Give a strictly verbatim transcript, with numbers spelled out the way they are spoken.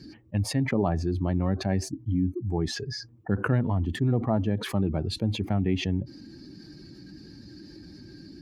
and centralizes minoritized youth voices. Her current longitudinal projects, funded by the Spencer Foundation,